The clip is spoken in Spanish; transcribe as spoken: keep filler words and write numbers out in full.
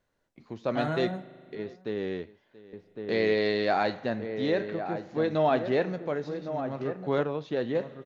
Y justamente, Ah, este, eh, a- antier creo que fue, no, ayer me parece, si no mal recuerdo, sí, ayer.